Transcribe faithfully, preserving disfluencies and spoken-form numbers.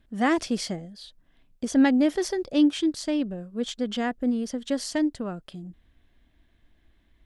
That, he says, is a magnificent ancient saber which the Japanese have just sent to our king.